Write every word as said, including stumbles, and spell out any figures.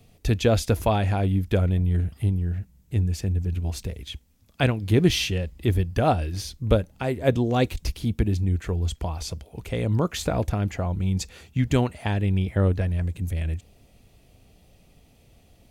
to justify how you've done in your in your in this individual stage. I don't give a shit if it does, but I, I'd like to keep it as neutral as possible. Okay, a Merc style time trial means you don't add any aerodynamic advantage.